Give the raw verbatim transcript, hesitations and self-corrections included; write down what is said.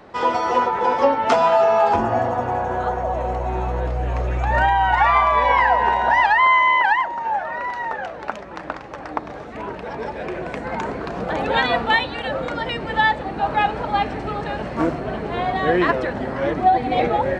After. Will in April?